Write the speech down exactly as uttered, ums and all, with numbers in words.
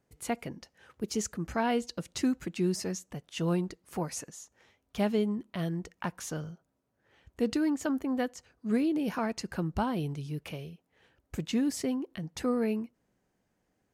second, which is comprised of two producers that joined forces, Kevin and Axel. They're doing something that's really hard to come by in the U K, producing and touring